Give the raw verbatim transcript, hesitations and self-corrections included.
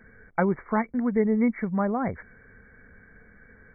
I was frightened within an inch of my life.